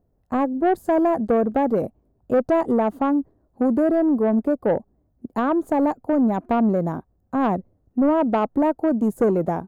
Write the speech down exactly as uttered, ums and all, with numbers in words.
ᱟᱠᱵᱚᱨ ᱥᱟᱞᱟᱜ ᱫᱚᱨᱵᱟᱨ ᱨᱮ ᱮᱴᱟᱜ ᱞᱟᱯᱷᱟᱝ ᱦᱩᱫᱟᱹ ᱨᱮᱱ ᱜᱚᱢᱠᱮ ᱠᱚ ᱟᱢ ᱥᱟᱞᱟᱜ ᱠᱚ ᱧᱟᱯᱟᱢ ᱞᱮᱱᱟ ᱟᱨ ᱱᱚᱣᱟ ᱵᱟᱯᱞᱟ ᱠᱚ ᱫᱤᱥᱟᱹ ᱞᱮᱫᱟ ᱾